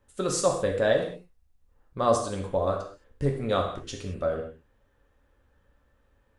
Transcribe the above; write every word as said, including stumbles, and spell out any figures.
Philosophic, eh? Marsden inquired, picking up a chicken bone.